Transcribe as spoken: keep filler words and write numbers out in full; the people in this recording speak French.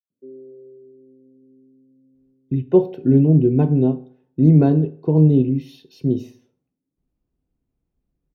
Il porte le nom de Magna Lyman Cornelius Smith.